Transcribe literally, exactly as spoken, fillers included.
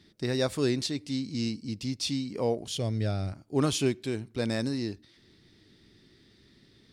Det har jeg fået indsigt i, i i de ti år, som jeg undersøgte, blandt andet i